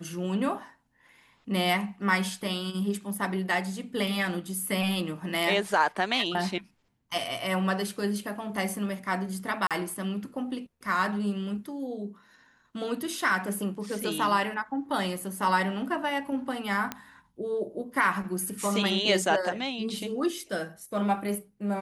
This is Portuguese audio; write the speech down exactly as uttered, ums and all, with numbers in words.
júnior, né? Mas tem responsabilidade de pleno, de sênior, né? Exatamente. É, é uma das coisas que acontece no mercado de trabalho. Isso é muito complicado e muito, muito chato, assim, porque o seu Sim, salário não acompanha. Seu salário nunca vai acompanhar o, o cargo. Se for numa sim, empresa exatamente. injusta, se for numa, pre-